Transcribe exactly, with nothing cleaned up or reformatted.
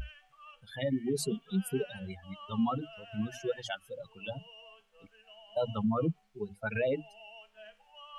تخيل وصل الفرقه يعني اتدمرت، هو كان وشه وحش على الفرقه كلها، اتدمرت واتفرقت